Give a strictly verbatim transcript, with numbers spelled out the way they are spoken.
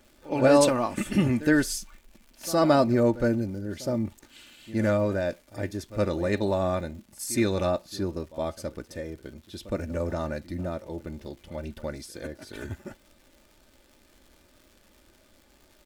Or well, are off? There's some out in the open, and then there's some, you know, that I just put a label on and seal it up, seal the box up with tape, and just put a note on it: do not open till twenty twenty-six. Or